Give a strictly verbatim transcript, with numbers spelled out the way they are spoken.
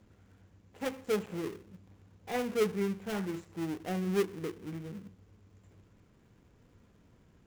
Cactus Road, Anchor Green Primary School and Woodleigh Lane.